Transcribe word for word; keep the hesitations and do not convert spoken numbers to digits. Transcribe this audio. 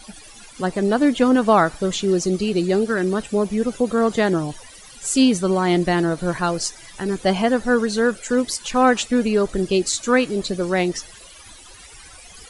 like another Joan of Arc, though she was indeed a younger and much more beautiful girl general, seized the lion banner of her house, and at the head of her reserve troops charged through the open gate straight into the ranks